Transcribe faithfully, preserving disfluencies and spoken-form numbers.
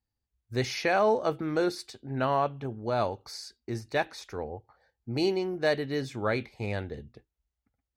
The shell of most knobbed whelks is dextral, meaning that it is right-handed.